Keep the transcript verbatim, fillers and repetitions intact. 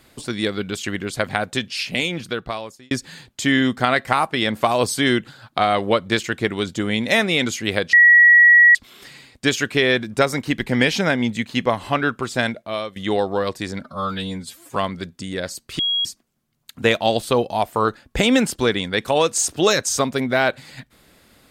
Most of the other distributors have had to change their policies to kind of copy and follow suit uh, what DistroKid was doing, and the industry had. DistroKid doesn't keep a commission. That means you keep one hundred percent of your royalties and earnings from the D S Ps. They also offer payment splitting. They call it splits, something that